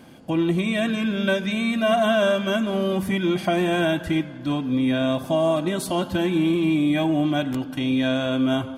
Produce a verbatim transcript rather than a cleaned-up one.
قل هي للذين آمنوا في الحياة الدنيا خالصة يوم القيامة